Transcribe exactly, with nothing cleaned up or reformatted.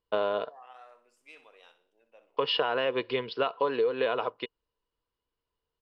آه، بس جيمر يعني نقدر نقول. خش عليا بالجيمز، لا قول لي قول لي العب جيم.